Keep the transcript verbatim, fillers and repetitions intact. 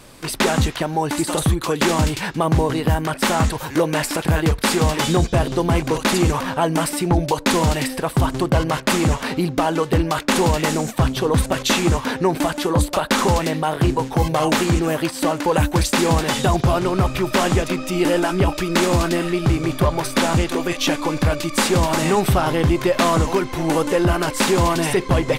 Mi spiace che a molti sto sui coglioni, ma morire ammazzato l'ho messa tra le opzioni. Non perdo mai il bottino, al massimo un bottone straffatto dal mattino, il ballo del mattone. Non faccio lo spaccino, non faccio lo spaccone, ma arrivo con Maurino e risolvo la questione. Da un po' non ho più voglia di dire la mia opinione, mi limito a mostrare dove c'è contraddizione. Non fare l'ideologo, il puro della nazione. Se poi